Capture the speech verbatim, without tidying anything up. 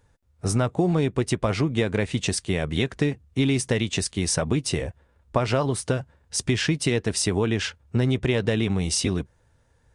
Знакомые по типажу географические объекты или исторические события, пожалуйста, спешите, это всего лишь на непреодолимые силы.